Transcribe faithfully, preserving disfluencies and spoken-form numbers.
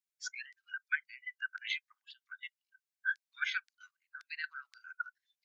Skill development and entrepreneurship promotion project. कौशल गोदावरी नाम मैंने को लोकल रखा,